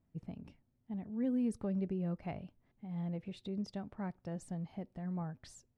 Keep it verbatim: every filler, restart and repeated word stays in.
you think. And it really is going to be okay. And if your students don't practice and hit their marks,